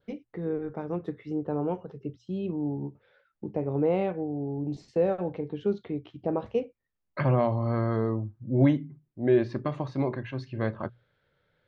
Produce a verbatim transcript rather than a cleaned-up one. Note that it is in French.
que, par exemple, te cuisine ta maman quand tu étais petit ou ou ta grand-mère ou une sœur ou quelque chose que qui t'a marqué? Alors, heu, oui, mais c'est pas forcément quelque chose qui va être